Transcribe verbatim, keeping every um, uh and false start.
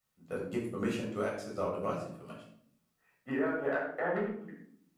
that give permission to access our device information. Yeah, yeah. Every